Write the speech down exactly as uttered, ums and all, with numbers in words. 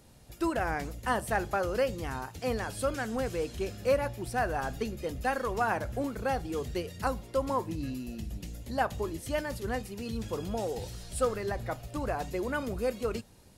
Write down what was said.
Capturan a salvadoreña en la zona nueve que era acusada de intentar robar un radio de automóvil. La Policía Nacional Civil informó sobre la captura de una mujer de origen